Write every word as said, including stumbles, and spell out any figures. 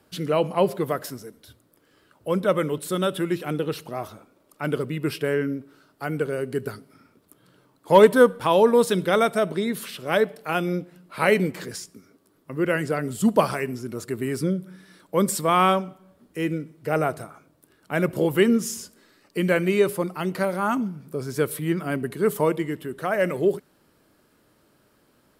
Glauben aufgewachsen sind. Und da benutzt er natürlich andere Sprache, andere Bibelstellen, andere Gedanken. Heute, Paulus im Galaterbrief schreibt an Heidenchristen. Man würde eigentlich sagen, Superheiden sind das gewesen. Und zwar in Galata, eine Provinz in der Nähe von Ankara. Das ist ja vielen ein Begriff, heutige Türkei, eine hoch